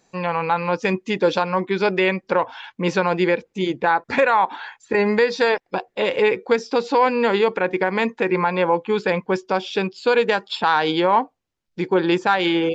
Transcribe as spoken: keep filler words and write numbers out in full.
non hanno sentito, ci hanno chiuso dentro, mi sono divertita, però se invece beh, e- e questo sogno io praticamente rimanevo chiusa in questo ascensore di acciaio, di quelli, sai,